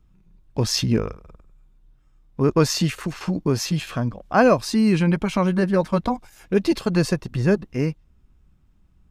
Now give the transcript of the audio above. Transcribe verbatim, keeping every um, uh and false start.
aussi, euh, aussi foufou, aussi fringant. Alors, si je n'ai pas changé d'avis entre-temps, le titre de cet épisode est